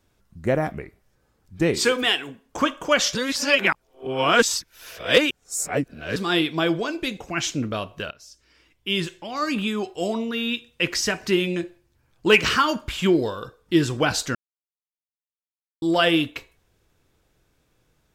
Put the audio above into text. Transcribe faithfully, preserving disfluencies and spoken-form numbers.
Get at me. Dave. So, Matt, quick question. What's fate? My, my one big question about this is, are you only accepting, like, how pure is Western? Like,